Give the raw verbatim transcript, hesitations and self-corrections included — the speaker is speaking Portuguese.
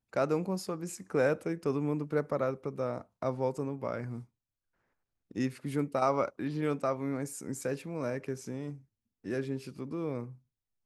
Cada um com sua bicicleta e todo mundo preparado para dar a volta no bairro. E fico- juntava, juntava uns, uns sete moleques assim, e a gente tudo.